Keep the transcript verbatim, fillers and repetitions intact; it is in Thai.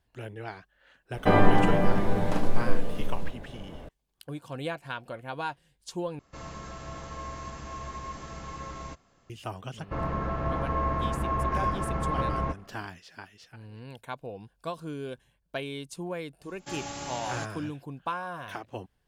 เลยดีกว่าแล้วก็มาช่วยงานอ่าที่เกาะพีพีอุ้ยขออนุญาตถามก่อนครับว่าช่วงปีสองก็สักประมาณยี่สิบ สิบเก้า ยี่สิบช่วงนั้นใช่ใช่ใช่ครับผมก็คือไปช่วยธุรกิจของคุณลุงคุณป้าครับผม